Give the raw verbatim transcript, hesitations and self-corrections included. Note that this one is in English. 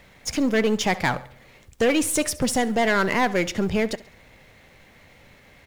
It's converting checkout. thirty-six percent better on average compared to